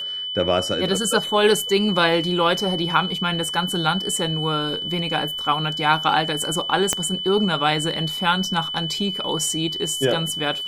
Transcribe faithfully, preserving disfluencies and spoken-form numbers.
Da war es halt. Ja, das ist ja voll das Ding, weil die Leute, die haben, ich meine, das ganze Land ist ja nur weniger als dreihundert Jahre alt. Also alles, was in irgendeiner Weise entfernt nach Antik aussieht, ist ja ganz wertvoll.